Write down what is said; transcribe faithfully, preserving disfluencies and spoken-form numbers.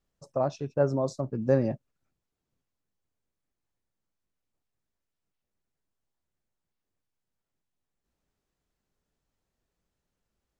ما عادش لازمه اصلا في الدنيا.